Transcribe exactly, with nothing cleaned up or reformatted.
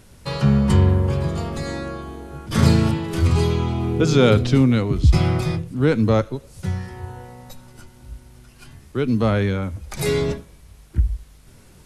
This is a tune that was written by written by uh,